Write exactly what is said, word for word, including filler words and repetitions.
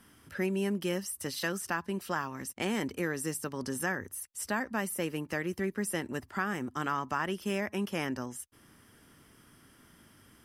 Premium gifts to show-stopping flowers and irresistible desserts. Start by saving thirty-three percent with Prime on all body care and candles.